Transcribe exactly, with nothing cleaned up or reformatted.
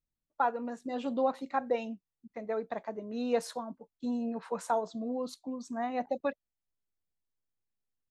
mas me ajudou a ficar bem, entendeu? Ir para academia, suar um pouquinho, forçar os músculos, né, e até por